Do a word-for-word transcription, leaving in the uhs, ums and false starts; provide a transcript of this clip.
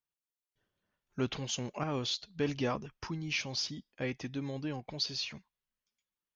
Le tronçon Aoste - Bellegarde - Pougny - Chancy a été demandé en concession.